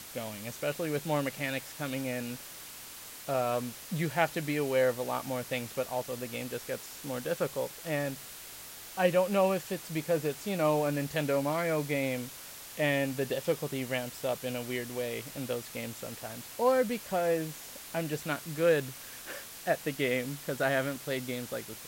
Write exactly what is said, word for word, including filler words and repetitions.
going, especially with more mechanics coming in. Um, you have to be aware of a lot more things, but also the game just gets more difficult. And I don't know if it's because it's, you know, a Nintendo Mario game and the difficulty ramps up in a weird way in those games sometimes, or because I'm just not good at the game because I haven't played games like this